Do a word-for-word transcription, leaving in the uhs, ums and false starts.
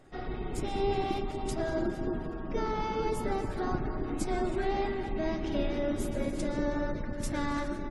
Tick-tock goes the clock till River kills the dog. Tap.